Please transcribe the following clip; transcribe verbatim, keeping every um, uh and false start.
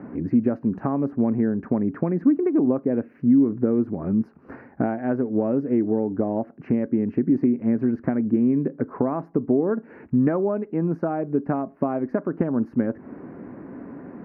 You can see Justin Thomas won here in twenty twenty, so we can take a look at a few of those ones. Uh, as it was a World Golf Championship, you see answers kind of gained across the board. No one inside the top five except for Cameron Smith.